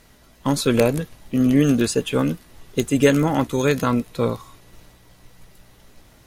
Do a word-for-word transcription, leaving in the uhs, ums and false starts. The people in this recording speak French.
Encelade, une lune de Saturne, est également entourée d'un tore.